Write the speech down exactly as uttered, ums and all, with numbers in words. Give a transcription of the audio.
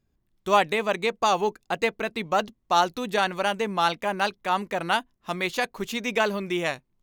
ਤੁਹਾਡੇ ਵਰਗੇ ਭਾਵੁਕ ਅਤੇ ਪ੍ਰਤੀਬੱਧ ਪਾਲਤੂ ਜਾਨਵਰਾਂ ਦੇ ਮਾਲਕਾਂ ਨਾਲ ਕੰਮ ਕਰਨਾ ਹਮੇਸ਼ਾ ਖੁਸ਼ੀ ਦੀ ਗੱਲ ਹੁੰਦੀ ਹੈ।